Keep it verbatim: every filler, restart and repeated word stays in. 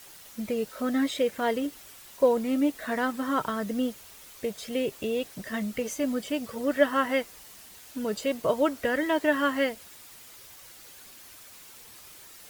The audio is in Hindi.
देखो ना शेफाली, कोने में खड़ा वह आदमी पिछले एक घंटे से मुझे घूर रहा है। मुझे बहुत डर लग रहा है।